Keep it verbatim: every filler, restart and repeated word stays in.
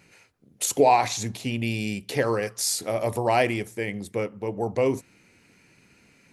squash, zucchini, carrots, uh, a variety of things, but but we're both